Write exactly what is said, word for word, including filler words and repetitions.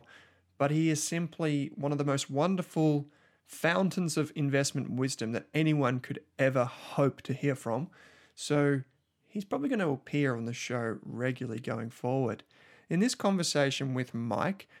but he is simply one of the most wonderful fountains of investment wisdom that anyone could ever hope to hear from. So he's probably going to appear on the show regularly going forward. In this conversation with Mike,